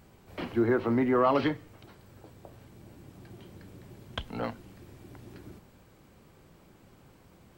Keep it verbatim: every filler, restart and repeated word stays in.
Did you hear from meteorology? No.